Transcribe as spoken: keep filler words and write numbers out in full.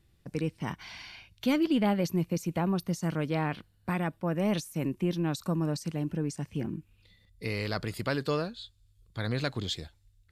La pereza. ¿Qué habilidades necesitamos desarrollar para poder sentirnos cómodos en la improvisación? Eh, la principal de todas, para mí, es la curiosidad.